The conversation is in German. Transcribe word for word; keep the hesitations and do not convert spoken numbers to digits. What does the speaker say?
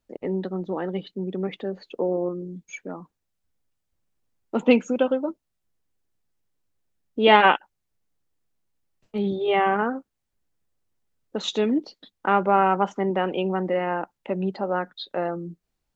innen drin so einrichten, wie du möchtest. Und ja. Was denkst du darüber? Ja, ja, das stimmt. Aber was, wenn dann irgendwann der Vermieter sagt, ähm